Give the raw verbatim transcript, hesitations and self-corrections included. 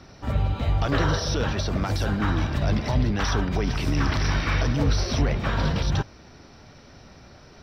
Under the surface of Matanui, an ominous awakening, a new threat comes to